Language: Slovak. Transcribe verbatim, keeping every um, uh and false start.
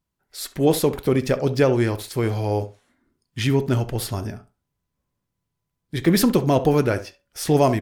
spôsob, ktorý ťa oddialuje od tvojho životného poslania. Keby som to mal povedať slovami